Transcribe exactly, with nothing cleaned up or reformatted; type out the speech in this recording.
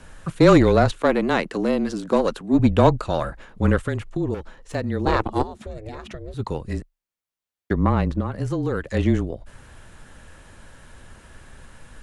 Her failure last Friday night to land Missus Gullett's ruby dog collar when her French poodle sat in your lap all through the Astro musical is your mind's not as alert as usual.